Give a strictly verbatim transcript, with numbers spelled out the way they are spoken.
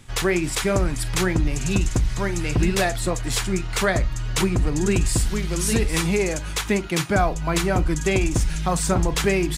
Raise guns, bring the heat, bring the heat. Relapse off the street crack, we release. We release. Sitting here thinking about my younger days, how summer babes